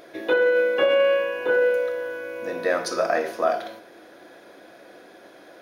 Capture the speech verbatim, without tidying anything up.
then down to the A flat.